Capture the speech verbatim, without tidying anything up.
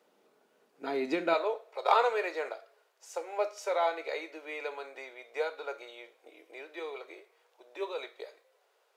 నా ఎజెండాలో ప్రధానమైన ఎజెండా సంవత్సరానికి ఐదు వేల మంది విద్యార్థులకి నిరుద్యోగులకి ఉద్యోగాలు ఇప్పించాలి.